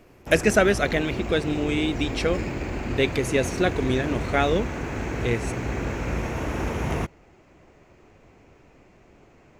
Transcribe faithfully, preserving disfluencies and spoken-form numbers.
Es que, ¿sabes? Acá en México es muy dicho de que si haces la comida enojado, es